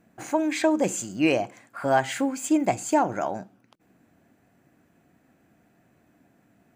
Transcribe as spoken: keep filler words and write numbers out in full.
丰收的喜悦和舒心的笑容。